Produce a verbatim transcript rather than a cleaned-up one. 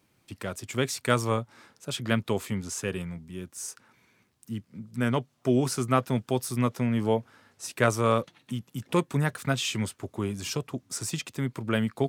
Човек си казва, сега ще гледам този филм за сериен убиец и на едно полусъзнателно, подсъзнателно ниво си казва и, и той по някакъв начин ще му успокои, защото с всичките ми проблеми, колко